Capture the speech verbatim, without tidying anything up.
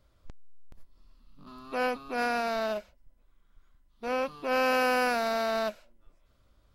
Mama. Mama.